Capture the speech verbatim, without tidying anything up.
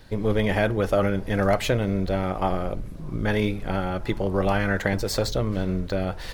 Moving ahead without an interruption, and uh, uh, many uh, people rely on our transit system, and uh,